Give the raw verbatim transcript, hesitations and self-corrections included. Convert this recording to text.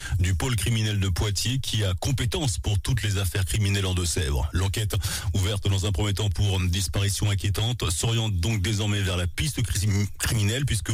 du pôle criminel de Poitiers qui a compétence pour toutes les affaires criminelles en Deux-Sèvres. L'enquête, ouverte dans un premier temps pour disparition inquiétante, s'oriente donc désormais vers la piste criminelle puisque